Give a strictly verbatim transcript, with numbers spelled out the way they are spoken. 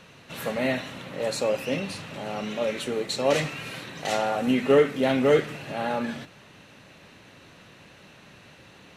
from our, our side of things. Um, I think it's really exciting. Uh, new group, young group. Um,